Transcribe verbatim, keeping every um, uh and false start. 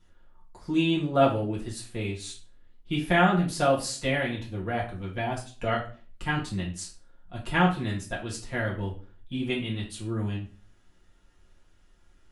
clean level with his face. He found himself staring into the wreck of a vast dark countenance, a countenance that was terrible even in its ruin.